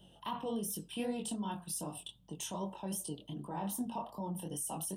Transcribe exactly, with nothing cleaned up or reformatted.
Apple is superior to Microsoft, the troll posted, and grab some popcorn for the subsequent